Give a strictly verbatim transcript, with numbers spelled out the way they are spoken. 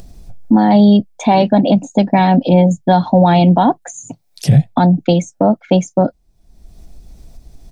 My tag on Instagram is the Hawaiian Box. Okay. On Facebook, Facebook.